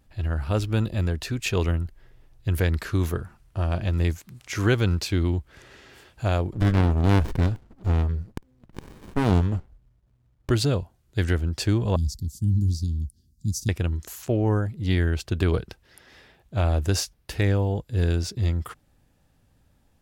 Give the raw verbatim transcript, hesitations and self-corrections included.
and her husband and their two children in Vancouver. Uh, and they've driven to uh, Alaska um, from Brazil. They've driven to Alaska from Brazil. It's taken them four years to do it. Uh, this tale is incredible.